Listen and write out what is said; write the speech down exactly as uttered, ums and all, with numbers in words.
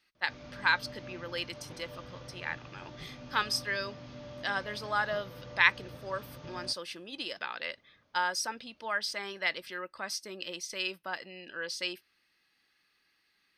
that perhaps could be related to difficulty, I don't know, comes through. Uh, there's a lot of back and forth on social media about it. Uh, some people are saying that if you're requesting a save button or a save